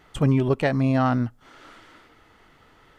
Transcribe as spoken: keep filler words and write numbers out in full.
When you look at me on